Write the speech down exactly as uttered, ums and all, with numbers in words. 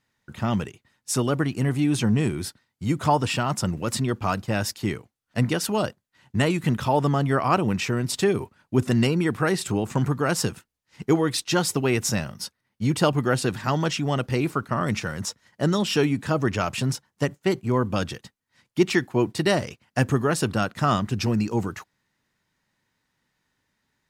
comedy, celebrity interviews, or news, you call the shots on what's in your podcast queue. And guess what? Now you can call them on your auto insurance too, with the Name Your Price tool from Progressive. It works just the way it sounds. You tell Progressive how much you want to pay for car insurance, and they'll show you coverage options that fit your budget. Get your quote today at progressive dot com to join the over